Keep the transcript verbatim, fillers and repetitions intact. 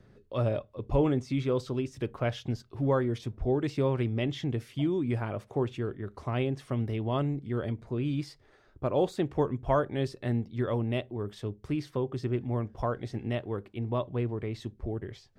uh, opponents usually also leads to the questions, who are your supporters? You already mentioned a few. You had, of course, your, your clients from day one, your employees, but also important partners and your own network. So please focus a bit more on partners and network. In what way were they supporters?